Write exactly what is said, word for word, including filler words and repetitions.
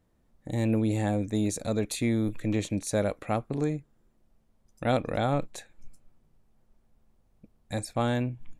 And we have these other two conditions set up properly. Route, route. That's fine.